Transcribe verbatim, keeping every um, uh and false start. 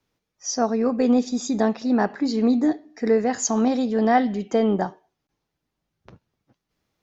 Sorio bénéficie d'un climat plus humide que le versant méridional du Tenda.